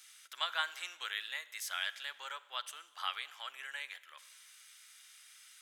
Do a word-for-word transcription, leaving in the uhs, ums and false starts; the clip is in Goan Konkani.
महात्मा गांधीन बरयल्लें दिसाळ्यांतलें बरप वाचून भावेन हो निर्णय घेतलो.